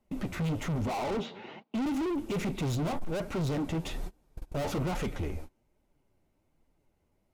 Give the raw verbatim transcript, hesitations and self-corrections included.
between two vowels, even if it is not represented orthographically.